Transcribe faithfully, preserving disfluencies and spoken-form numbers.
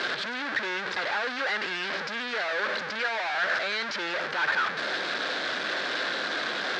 G U P at L U M E D O D O R A N T dot com.